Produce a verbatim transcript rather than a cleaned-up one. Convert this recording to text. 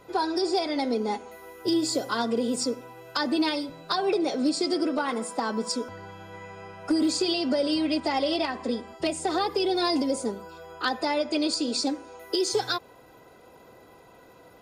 പങ്കുചേരണമെന്ന് ഈശോ ആഗ്രഹിച്ചു. അതിനായി അവിടുന്ന് വിശുദ്ധ കുർബാന സ്ഥാപിച്ചു. കുരിശിലെ ബലിയുടെ തലേ രാത്രി പെസഹ തിരുനാൾ ദിവസം അത്താഴത്തിന് ശേഷം ഈശോ